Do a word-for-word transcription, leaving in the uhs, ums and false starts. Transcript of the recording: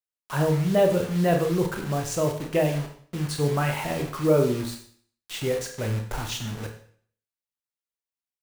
I'll never, never look at myself again until my hair grows, she exclaimed passionately.